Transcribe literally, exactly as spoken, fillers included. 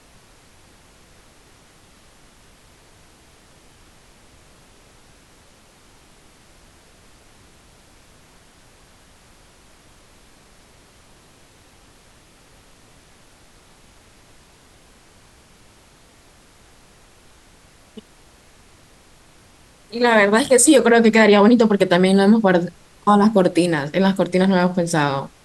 Y la verdad es que sí, yo creo que quedaría bonito porque también lo hemos guardado en las cortinas. En las cortinas no lo hemos pensado.